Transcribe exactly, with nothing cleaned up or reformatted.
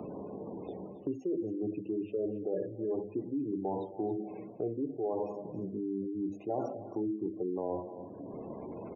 He said in mitigation that he was deeply remorseful and this was the, his last breath with the law.